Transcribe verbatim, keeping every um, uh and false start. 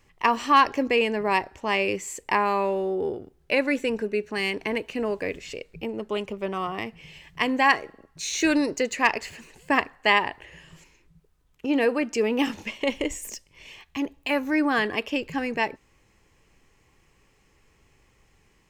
our heart can be in the right place, our everything could be planned, and it can all go to shit in the blink of an eye. And that shouldn't detract from the fact that, you know, we're doing our best. And everyone, I keep coming back,